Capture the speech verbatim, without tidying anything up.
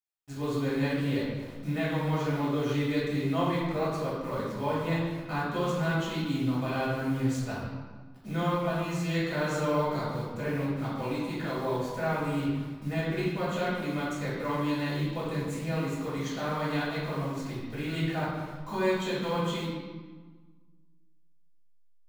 izvozu energije, nego možemo doživjeti novi procvat proizvodnje, a to znači i nova radna mjesta. No, Panizi je kazao kako trenutna politika u Australiji ne prihvaća klimatske promjene i potencijal iskorištavanja ekonomskih prilika koje će doći